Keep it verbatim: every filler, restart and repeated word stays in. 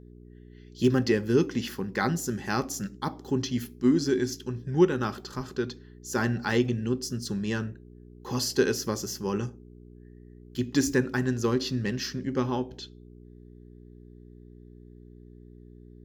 Jemand, der wirklich von ganzem Herzen abgrundtief böse ist und nur danach trachtet, seinen eigenen Nutzen zu mehren, koste es, was es wolle? Gibt es denn einen solchen Menschen überhaupt?